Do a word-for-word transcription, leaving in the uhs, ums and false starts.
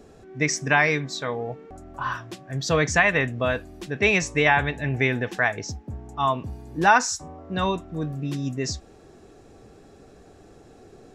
disk drive. So uh, I'm so excited, but the thing is they haven't unveiled the price. Um, last note would be this